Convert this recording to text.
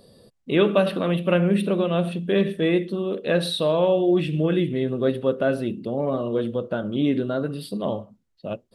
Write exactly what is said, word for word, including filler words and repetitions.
Eu, particularmente, para mim, o estrogonofe perfeito é só os molhos mesmo. Não gosto de botar azeitona, não gosto de botar milho, nada disso não, sabe?